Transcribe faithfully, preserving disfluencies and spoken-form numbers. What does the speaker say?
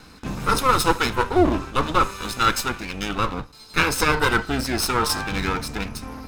That's what I was hoping for. Ooh, leveled up. I was not expecting a new level. Kinda sad that a Plesiosaurus is gonna go extinct.